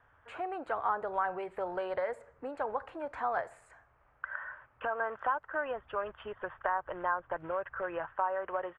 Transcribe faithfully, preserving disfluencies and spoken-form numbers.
Chair Min-jung on the line with the latest. Min-jung, what can you tell us? Kyung-eun, South Korea's Joint Chiefs of Staff announced that North Korea fired what is